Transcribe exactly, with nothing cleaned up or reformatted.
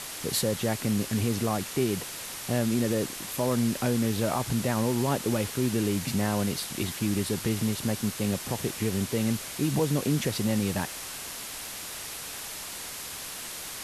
that Sir Jack and, and his like did. Um, you know, the foreign owners are up and down all right the way through the leagues now, and it's, it's viewed as a business-making thing, a profit-driven thing, and he was not interested in any of that.